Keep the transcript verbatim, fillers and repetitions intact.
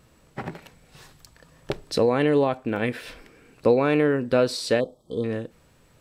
It's a liner lock knife. The liner does set in a